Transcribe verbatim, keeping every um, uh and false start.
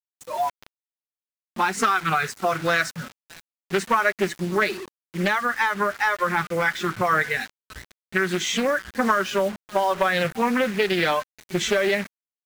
by Simonites. It's called Glass Milk. This product is great. You never, ever, ever have to wax your car again. Here's a short commercial followed by an informative video to show you